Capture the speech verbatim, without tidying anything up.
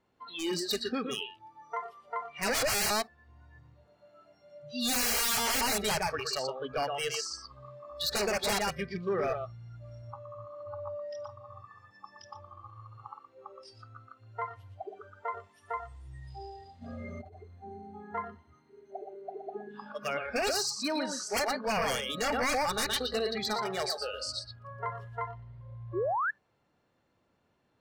Use Takumi. However, yeah, I think I pretty solidly got this. Just gotta watch out for Yukimura. Although her skill is slightly worrying. You know what? I'm actually gonna do something else first.